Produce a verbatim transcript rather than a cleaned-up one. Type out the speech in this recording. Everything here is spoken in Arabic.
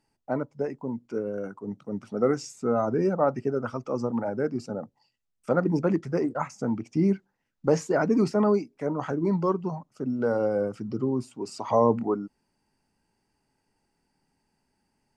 انا ابتدائي كنت كنت كنت في مدارس عاديه، بعد كده دخلت ازهر من اعدادي وثانوي. فانا بالنسبه لي ابتدائي احسن بكتير، بس اعدادي وثانوي كانوا حلوين برضو في ال- في الدروس والصحاب